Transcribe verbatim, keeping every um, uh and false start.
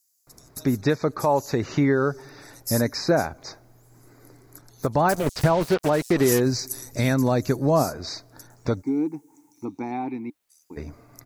be difficult to hear and accept. The Bible tells it like it is and like it was. The good, the bad, and the ugly.